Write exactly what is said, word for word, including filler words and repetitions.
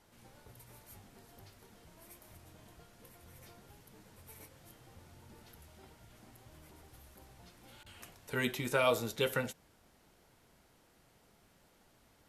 thirty-two thousand is different.